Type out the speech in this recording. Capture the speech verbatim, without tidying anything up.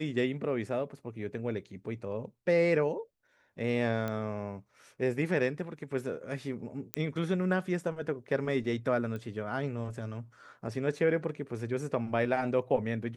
D J improvisado, pues porque yo tengo el equipo y todo, pero eh, ah, es diferente porque pues ay, mm, incluso en una fiesta me tocó quedarme D J toda la noche y yo, ay no, o sea, no, así no es chévere porque pues ellos están bailando, comiendo y